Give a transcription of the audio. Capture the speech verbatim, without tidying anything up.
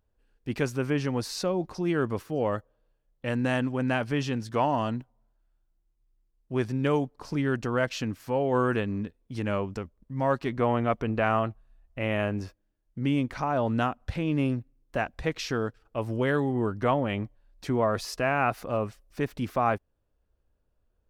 because the vision was so clear before. And then when that vision's gone, with no clear direction forward and, you know, the market going up and down, and me and Kyle not painting that picture of where we were going to our staff of fifty-five,